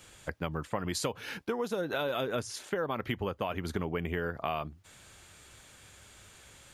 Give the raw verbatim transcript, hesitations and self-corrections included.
number in front of me. So there was a, a, a fair amount of people that thought he was going to win here. Um,